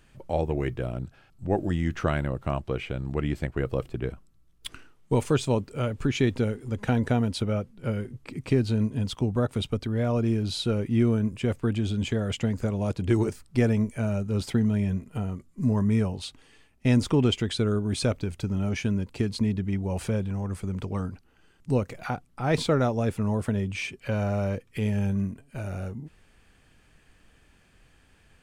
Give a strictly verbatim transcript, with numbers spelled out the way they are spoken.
all the way done. What were you trying to accomplish, and what do you think we have left to do? Well, first of all, I appreciate the, the kind comments about uh, kids and, and school breakfast, but the reality is uh, you and Jeff Bridges and Share Our Strength had a lot to do with getting uh, those three million uh, more meals, and school districts that are receptive to the notion that kids need to be well-fed in order for them to learn. Look, I, I started out life in an orphanage, uh, and uh,